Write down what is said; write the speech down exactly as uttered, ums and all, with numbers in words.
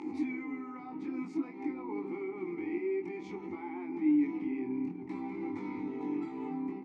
To I'll just let go of her, maybe she'll find me again.